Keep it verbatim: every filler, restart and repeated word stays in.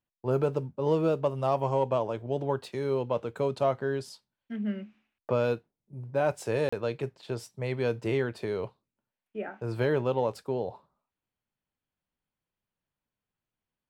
A little bit, the, a little bit about the Navajo, about like World War Two, about the Code Talkers. Mm-hmm. But that's it. Like, it's just maybe a day or two. Yeah. There's very little at school.